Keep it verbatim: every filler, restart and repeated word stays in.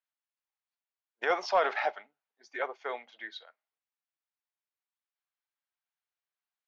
The Other Side of Heaven is the other film to do so.